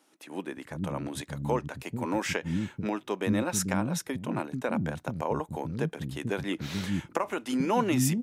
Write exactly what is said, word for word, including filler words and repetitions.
tivù dedicato alla musica colta, che conosce molto bene la Scala, ha scritto una lettera aperta a Paolo Conte per chiedergli proprio di non esibire